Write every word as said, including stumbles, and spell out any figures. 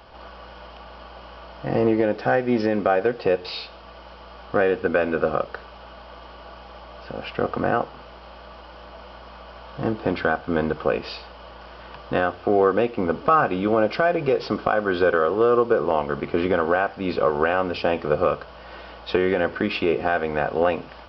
And you're going to tie these in by their tips right at the bend of the hook. So stroke them out and pinch wrap them into place. Now for making the body, you want to try to get some fibers that are a little bit longer because you're going to wrap these around the shank of the hook. So you're going to appreciate having that length